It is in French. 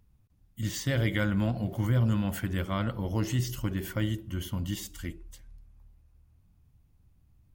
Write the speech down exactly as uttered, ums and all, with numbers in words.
Il sert également au gouvernement fédéral au registre des faillites de son district.